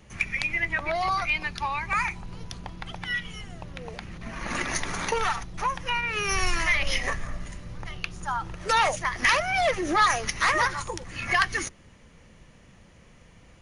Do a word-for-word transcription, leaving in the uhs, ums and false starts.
Are you gonna help your sister in the car? Hey. Okay, stop. No, I didn't drive. I don't know. You got to.